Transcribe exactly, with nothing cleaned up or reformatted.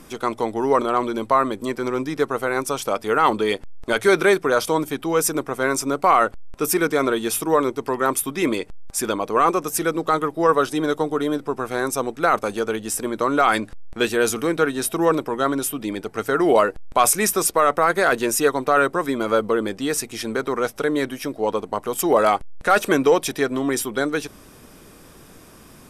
që kanë konkuruar në raundin e parë me të njëjtën renditje preferencash të atij raundi. Nga kjo e drejtë përjashton fituesit në preferencën e parë, të cilët janë regjistruar në këtë program studimi, si dhe maturantët të cilët nuk kanë kërkuar vazhdimin e konkurimit për preferenca më të larta gjatë regjistrimit online dhe që rezultojnë të regjistruar në programin e studimit të preferuar. Pas listës paraprake, Agjencia Kombëtare e Provimeve bëri me dije se kishin mbetur rreth tre mijë e dyqind kuota të paplotësuara. Kaq mendohet që të jetë numri i studentëve që